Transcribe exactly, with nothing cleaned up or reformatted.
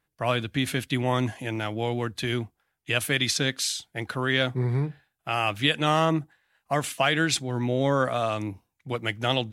probably the P fifty-one in uh, World War Two, the F eighty-six in Korea, mm-hmm. uh, Vietnam. Our fighters were more um, what McDonnell